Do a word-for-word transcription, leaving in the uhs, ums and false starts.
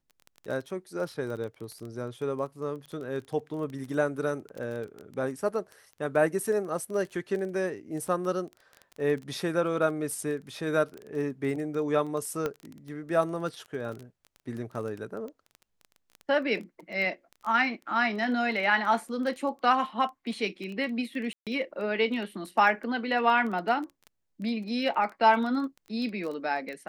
Yani çok güzel şeyler yapıyorsunuz. Yani şöyle baktığınız zaman bütün e, toplumu bilgilendiren e, belge zaten yani belgeselin aslında kökeninde insanların e, bir şeyler öğrenmesi, bir şeyler e, beyninde uyanması gibi bir anlama çıkıyor yani bildiğim kadarıyla değil mi? Tabii, e, ay- aynen öyle. Yani aslında çok daha hap bir şekilde bir sürü şeyi öğreniyorsunuz. Farkına bile varmadan bilgiyi aktarmanın iyi bir yolu belgesel.